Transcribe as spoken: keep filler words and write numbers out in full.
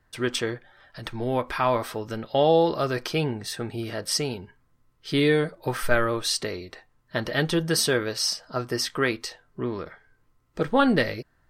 richer and more powerful than all other kings whom he had seen. Here O'Pharaoh stayed, and entered the service of this great ruler. But one day